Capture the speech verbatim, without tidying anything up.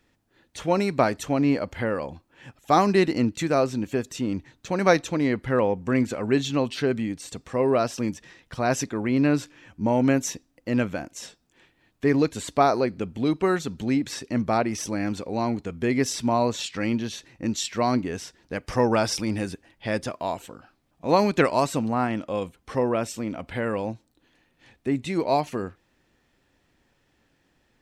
twenty by twenty Apparel. Founded in two thousand fifteen, twenty by twenty Apparel brings original tributes to pro wrestling's classic arenas, moments, and events. They look to spotlight the bloopers, bleeps, and body slams along with the biggest, smallest, strangest, and strongest that pro wrestling has had to offer. Along with their awesome line of pro wrestling apparel, they do offer